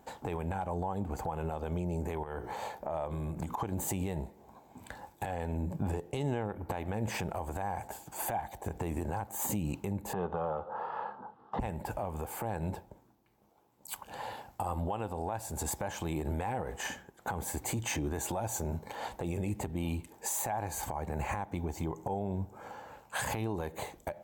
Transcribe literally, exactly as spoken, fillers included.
They were not aligned with one another, meaning they were um, you couldn't see in. And the inner dimension of that fact that they did not see into the tent of the friend, um, one of the lessons, especially in marriage, comes to teach you this lesson that you need to be satisfied and happy with your own chelik